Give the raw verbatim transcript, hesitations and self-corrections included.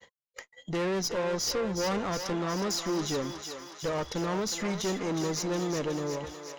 There is also one autonomous region, the Autonomous Region in Nizhny Marinov.